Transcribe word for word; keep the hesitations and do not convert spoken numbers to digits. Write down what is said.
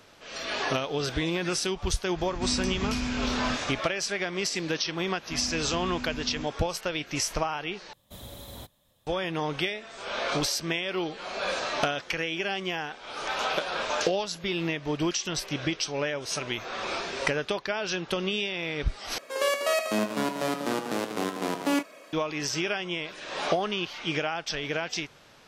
ozbiljnije da se upuste u borbu sa njima i pre svega mislim da ćemo imati sezonu kada ćemo postaviti stvari svoje noge u smeru kreiranja ozbiljne budućnosti beach voleja u Srbiji. Kada to kažem, to nije dualiziranje onih igrača, igrači